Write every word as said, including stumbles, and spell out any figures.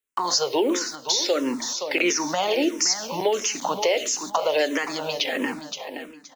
Els adults són crisomèlids molt xicotets o de grandària mitjana.